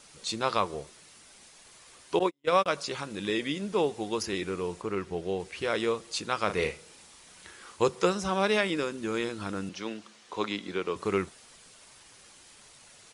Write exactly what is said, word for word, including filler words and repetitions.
지나가고 또 이와 같이 한 레위인도 그곳에 이르러 그를 보고 피하여 지나가되 어떤 사마리아인은 여행하는 중 거기 이르러 그를